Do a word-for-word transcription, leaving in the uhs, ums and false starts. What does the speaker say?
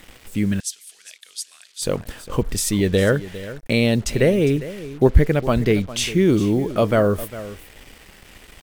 a few minutes before that goes live. So hope to see you there. And today we're picking up on day two of our